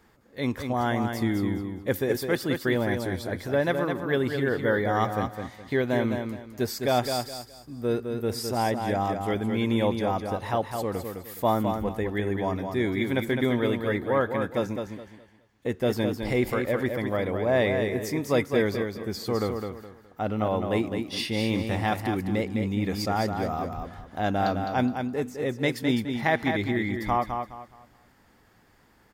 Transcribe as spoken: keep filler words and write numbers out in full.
inclined to, if especially freelancers, because I never really hear it very often, hear them discuss the the side jobs or the menial jobs that help sort of fund what they really want to do, even if they're doing really great work and it doesn't it doesn't pay for everything right away. It seems like there's this sort of, I don't know, a latent shame to have to admit you need a side job, and um, I'm, I'm, it's, it makes me happy to hear you talk